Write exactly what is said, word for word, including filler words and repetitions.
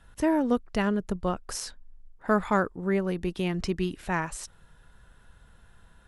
Sarah looked down at the books. Her heart really began to beat fast.